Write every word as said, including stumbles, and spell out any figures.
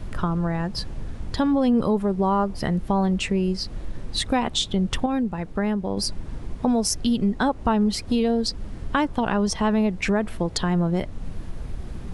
comrades, tumbling over logs and fallen trees, scratched and torn by brambles, almost eaten up by mosquitoes. I thought I was having a dreadful time of it.